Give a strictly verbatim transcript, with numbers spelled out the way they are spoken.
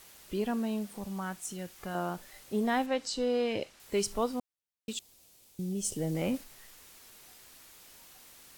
спираме информацията и най-вече да използваме мислене,